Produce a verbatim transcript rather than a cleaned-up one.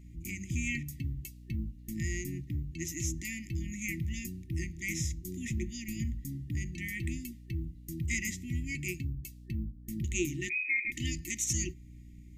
in here, and this is done on here block, and press push the button, and there you go, it is fully working. Okay, let's clock itself.